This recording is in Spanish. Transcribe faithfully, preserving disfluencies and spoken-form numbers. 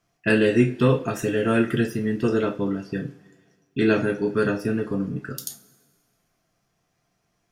El edicto aceleró el crecimiento de la población y la recuperación económica.